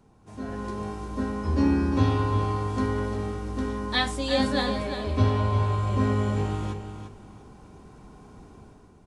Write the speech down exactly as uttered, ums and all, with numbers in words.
Así es la ley.